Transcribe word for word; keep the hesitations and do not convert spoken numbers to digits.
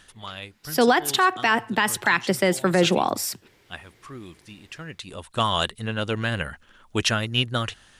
So let's talk ba- best practices for visuals. I have proved the eternity of God in another manner, which I need not